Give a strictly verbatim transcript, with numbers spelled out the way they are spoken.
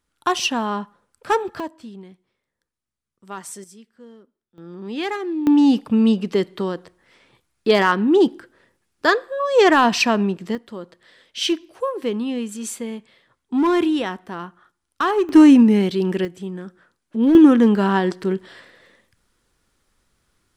Așa, cam ca tine. Va să zic că nu era mic, mic de tot. Era mic, dar nu era așa mic de tot. Și cum veni îi zise: Măria ta, ai doi meri în grădină, unul lângă altul.